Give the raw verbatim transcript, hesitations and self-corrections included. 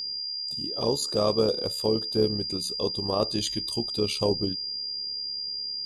Die Ausgabe erfolgte mittels automatisch gedruckter Schaubilder.